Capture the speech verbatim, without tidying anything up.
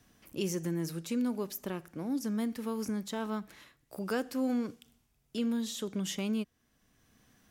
И за да не звучи много абстрактно, за мен това означава, когато имаш отношение